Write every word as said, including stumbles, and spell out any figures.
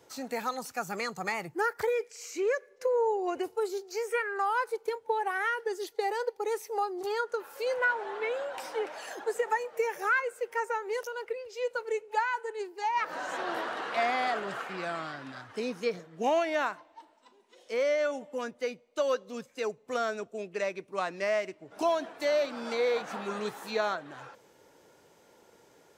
Te enterrar nosso casamento, América? Não acredito! Depois de dezenove temporadas esperando por esse momento, finalmente você vai enterrar esse casamento. Eu não acredito. Obrigada, universo! É, Luciana, tem vergonha? Eu contei todo o seu plano com o Greg pro Américo. Contei mesmo, Luciana.